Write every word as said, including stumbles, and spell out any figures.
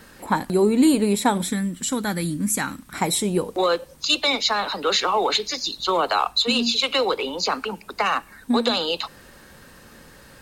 款由于利率上升受到的影响还是有的？我基本上很多时候我是自己做的，所以其实对我的影响并不大。嗯、我等于